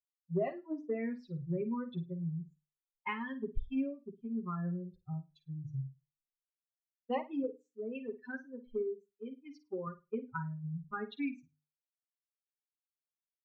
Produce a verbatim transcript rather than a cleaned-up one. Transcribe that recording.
Then was there Sir Blamor de Venise, and appealed the King of Ireland of treason, that he had slain a cousin of his in his court in Ireland by treason.